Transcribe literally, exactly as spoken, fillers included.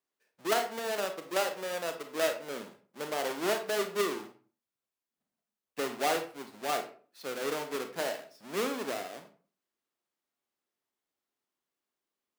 Black man after black man after black man, no matter what they do, their wife is white, so they don't get a pass. Meanwhile,